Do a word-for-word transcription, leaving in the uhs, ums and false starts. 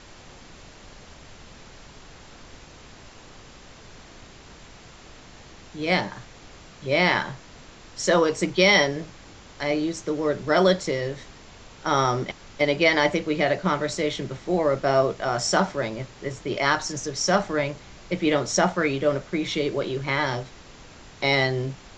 Yeah. Yeah. So it's, again, I use the word relative. Um, and again, I think we had a conversation before about uh, suffering. If it's the absence of suffering, if you don't suffer, you don't appreciate what you have. And